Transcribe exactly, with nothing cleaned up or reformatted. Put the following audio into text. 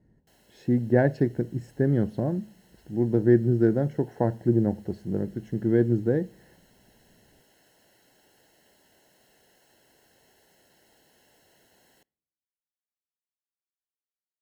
şeyi gerçekten istemiyorsan işte burada Wednesday'den çok farklı bir noktasın demektir. Çünkü Wednesday